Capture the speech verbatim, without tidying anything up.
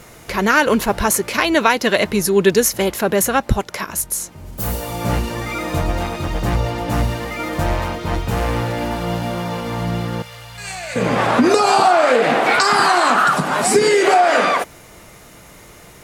Kanal und verpasse keine weitere Episode des Weltverbesserer Podcasts. neun, acht, sieben